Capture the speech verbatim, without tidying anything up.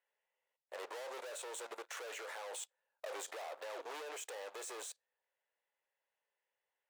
And he brought the vessels into the treasure house of his God. Now, we understand this is